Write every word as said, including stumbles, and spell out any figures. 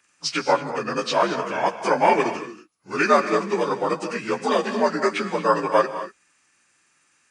Department நினைச்சா எனக்கு ஆத்திரமா வருது. வெளிநாட்டுல இருந்து வர்ற படத்துக்கு எவ்வளவு அதிகமா டிடக்ஷன் பண்றானுங்க பாரு.